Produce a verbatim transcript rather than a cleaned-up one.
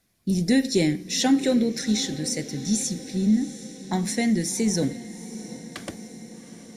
Il devient champion d'Autriche de cette discipline en fin de saison.